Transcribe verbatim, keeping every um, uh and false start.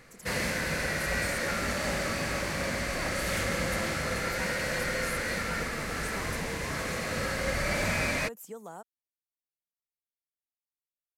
You'll love.